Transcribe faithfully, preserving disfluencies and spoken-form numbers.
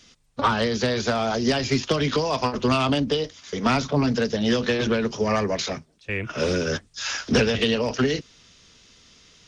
Ah, es, es, uh, ya es histórico, afortunadamente, y más con lo entretenido que es ver jugar al Barça. Sí. Eh, desde que llegó Flick,